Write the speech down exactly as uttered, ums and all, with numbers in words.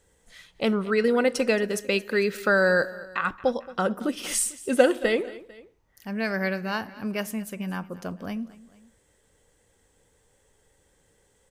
and really wanted to go to this bakery for apple uglies. Is that a thing? I've never heard of that. I'm guessing it's like an apple dumpling.